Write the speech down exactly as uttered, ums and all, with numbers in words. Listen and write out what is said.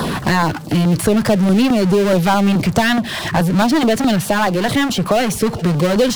המצרים הקדמונים העדירו איבר מין קטן, אז מה שאני בעצם מנסה להגיד לכם, שכל העיסוק בגודל